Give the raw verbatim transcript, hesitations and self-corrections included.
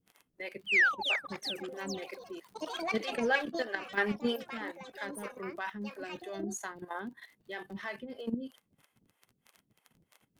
Negatif, suka bercerita negatif. Jadi kalau kita nak bandingkan kata perubahan kelajuan sama, yang bahagian ini